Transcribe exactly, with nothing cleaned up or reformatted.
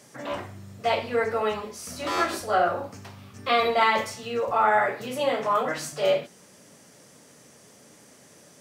that you are going super slow and that you are using a longer stitch.